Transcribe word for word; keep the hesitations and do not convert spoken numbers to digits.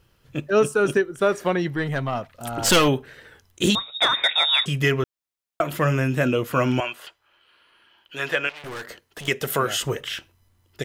It was so stupid. So that's funny you bring him up. Uh, so he he did was out for Nintendo for a month, Nintendo Network, to get the first yeah. Switch.